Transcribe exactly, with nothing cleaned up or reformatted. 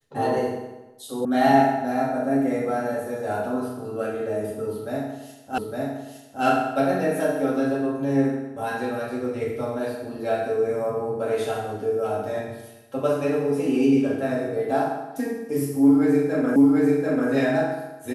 अरे सो मैं मैं पता कई बार ऐसे जाता हूँ स्कूल वाली लाइफ पे उसमें अब पता है मेरे साथ क्या होता है जब अपने भांजे भांजे को देखता हूँ मैं स्कूल जाते हुए और वो परेशान होते हुए आते हैं। तो बस मेरे मुंह से यही निकलता है, अरे बेटा स्कूल में जितने स्कूल में जितने मजे हैं ना